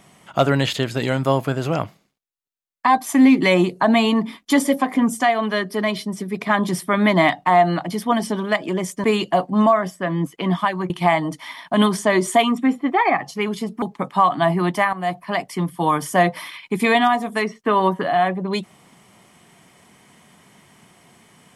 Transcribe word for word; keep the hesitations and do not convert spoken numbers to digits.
other initiatives that you're involved with as well. Absolutely. I mean, just if I can stay on the donations, if we can, just for a minute, um, I just want to sort of let you listen be at Morrison's in High Wycombe End, and also Sainsbury's today, actually, which is a corporate partner who are down there collecting for us. So if you're in either of those stores uh, over the weekend,